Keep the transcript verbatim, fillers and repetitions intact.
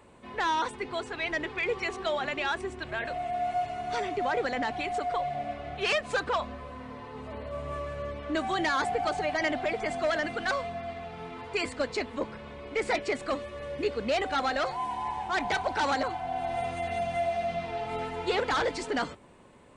నా ఆస్తి కోసమే నన్ను పెళ్లి చేసుకోవాలని ఆశిస్తున్నాడు. అలాంటి వాడి వల్ల నాకేం సుఖం, ఏం సుఖం? నువ్వు నా ఆస్తి కోసమేగా నన్ను పెళ్లి చేసుకోవాలనుకున్నావు. తీసుకో చెక్ బుక్, డిసైడ్ చేసుకో. నీకు నేను కావాలో ఆ డబ్బు కావాలో? ఏమిటి ఆలోచిస్తున్నావు?